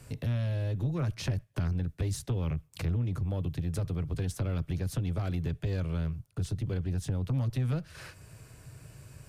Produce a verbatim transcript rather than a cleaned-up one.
eh, Google accetta nel Play Store, che è l'unico modo utilizzato per poter installare applicazioni valide per questo tipo di applicazioni automotive,